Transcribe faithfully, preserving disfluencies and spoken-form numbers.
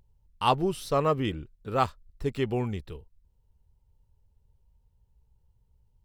আবূস সানাবিল রাহ থেকে বর্ণিত